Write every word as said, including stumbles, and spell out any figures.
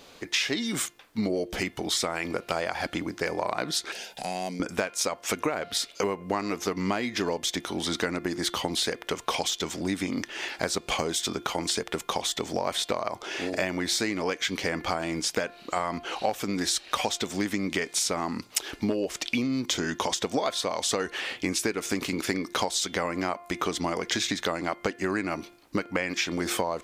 achieve more people saying that they are happy with their lives, um, that's up for grabs. One of the major obstacles is going to be this concept of cost of living as opposed to the concept of cost of lifestyle. Mm. And we've seen election campaigns that um, often this cost of living gets um, morphed into cost of lifestyle. So instead of thinking things, costs are going up because my electricity is going up, but you're in a McMansion with five